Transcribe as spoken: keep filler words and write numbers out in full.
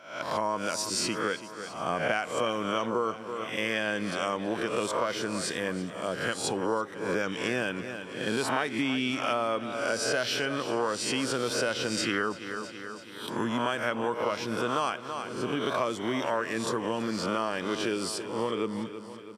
Um, that's the secret uh, bat phone number, and um, we'll get those questions and uh, attempt to work them in. And this might be um, a session or a season of sessions here where you might have more questions than not, simply because we are into Romans nine, which is one of the